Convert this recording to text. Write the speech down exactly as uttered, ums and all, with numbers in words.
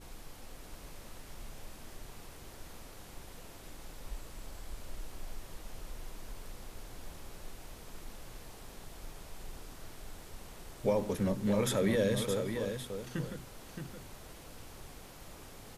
Wow, pues no, no lo sabía eso, no lo sabía eso, eh.